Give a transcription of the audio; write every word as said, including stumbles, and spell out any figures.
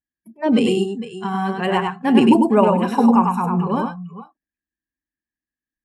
nó bị uh, gọi là nó bị book rồi, nó không còn phòng nữa.